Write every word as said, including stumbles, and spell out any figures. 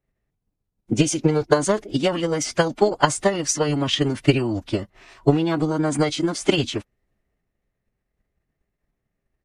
Десять минут назад я влилась в толпу, оставив свою машину в переулке. У меня была назначена встреча.